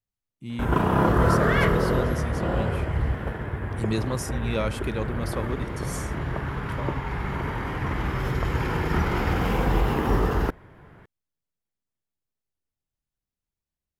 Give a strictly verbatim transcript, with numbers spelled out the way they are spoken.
e conversar com as pessoas, essencialmente. E mesmo assim, eu acho que ele é um dos meus favoritos.